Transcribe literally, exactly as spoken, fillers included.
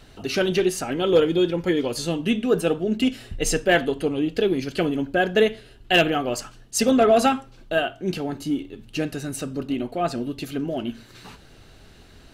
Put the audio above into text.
The Challenger e Salmi. Allora vi devo dire un paio di cose. Sono D due, zero punti, e se perdo torno D tre, quindi cerchiamo di non perdere. È la prima cosa. Seconda cosa, eh, minchia quanti gente senza bordino. Qua siamo tutti flemmoni.